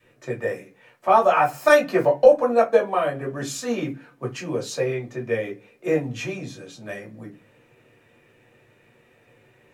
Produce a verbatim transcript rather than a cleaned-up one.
today. Father, I thank you for opening up their mind to receive what you are saying today. In Jesus' name we